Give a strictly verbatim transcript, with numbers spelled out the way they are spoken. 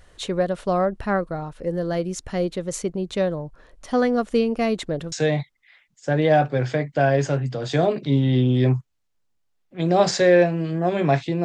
She read a florid paragraph in the ladies' page of a Sydney journal, telling of the engagement of... Sí, estaría perfecta esa situación y, y no sé, no me imagino